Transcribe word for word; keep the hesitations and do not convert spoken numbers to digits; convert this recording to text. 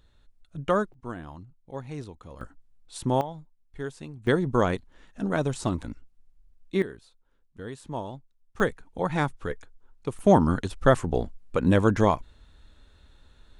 A dark brown or hazel color, small, piercing, very bright, and rather sunken. Ears, very small, prick or half prick. The former is preferable, but never drop.